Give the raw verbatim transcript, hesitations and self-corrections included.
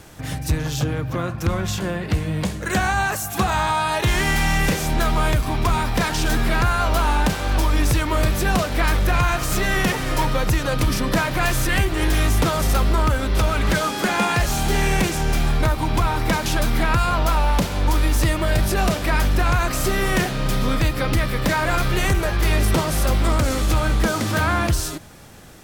Держи подольше и растворись на моих губах, как шоколад. Уязвимое тело, как такси. Упади на душу, как осенний лист. Но со мною только проснись. На губах, как шоколад. Уязвимое тело, как такси. Плыви ко мне, как корабли на пирс. Но со мною только проснись.